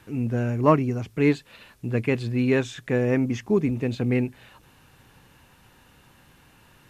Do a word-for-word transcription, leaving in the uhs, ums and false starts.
de glòria després d'aquests dies que hem viscut intensament.